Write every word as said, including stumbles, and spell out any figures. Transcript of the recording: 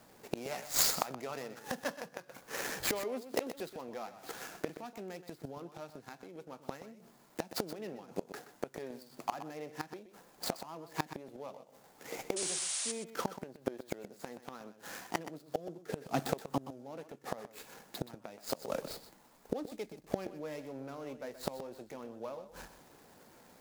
Yes, I got him. Sure, it was, it was just one guy. But if I can make just one person happy with my playing, that's a win in my book, because I'd made him happy, so I was happy as well. It was a huge confidence booster at the same time, and it was all because I took a melodic approach to my bass solos. Once you get to the point where your melody-based solos are going well,